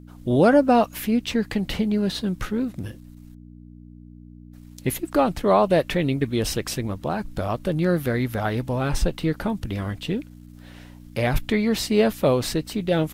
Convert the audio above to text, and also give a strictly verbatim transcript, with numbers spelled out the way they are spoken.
What about future continuous improvement? If you've gone through all that training to be a Six Sigma Black Belt, then you're a very valuable asset to your company, aren't you? After your C F O sits you down